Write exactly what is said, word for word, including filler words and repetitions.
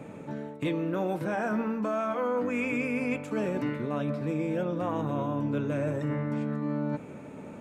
In November we tripped lightly along the ledge.